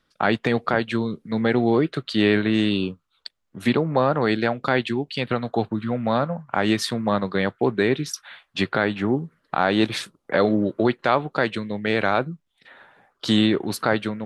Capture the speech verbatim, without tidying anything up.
Aí tem o Kaiju número oito que ele vira humano, ele é um Kaiju que entra no corpo de um humano, aí esse humano ganha poderes de Kaiju, aí ele é o oitavo Kaiju numerado, que os Kaiju